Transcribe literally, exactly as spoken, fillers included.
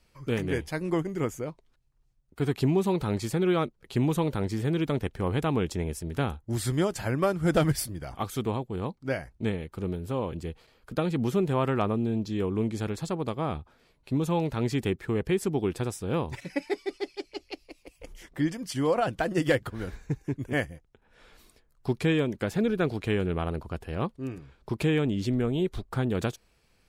근데 네네. 작은 걸 흔들었어요? 그래서 김무성 당시 새누리당, 김무성 당시 새누리당 대표와 회담을 진행했습니다. 웃으며 잘만 회담했습니다. 악수도 하고요. 네. 네, 그러면서 이제 그 당시 무슨 대화를 나눴는지 언론 기사를 찾아보다가 김무성 당시 대표의 페이스북을 찾았어요. 글 좀 지워라. 딴 얘기할 거면. 네. 국회의원, 그러니까 새누리당 국회의원을 말하는 것 같아요. 음. 국회의원 이십 명이 북한 여자